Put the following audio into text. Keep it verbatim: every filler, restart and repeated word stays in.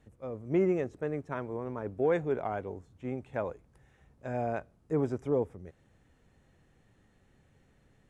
of meeting and spending time with one of my boyhood idols, Gene Kelly. Uh, it was a thrill for me.